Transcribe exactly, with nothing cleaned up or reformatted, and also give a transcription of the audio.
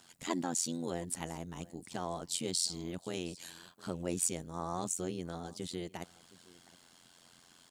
看到新闻才来买股票哦，确实会很危险哦。所以呢，就是大